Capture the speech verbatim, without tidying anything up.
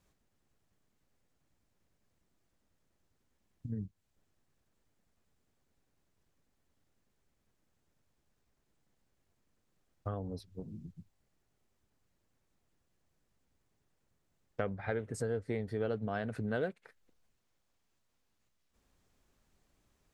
مم. اه مظبوط. طب حابب تسافر فين؟ في بلد معينة في دماغك؟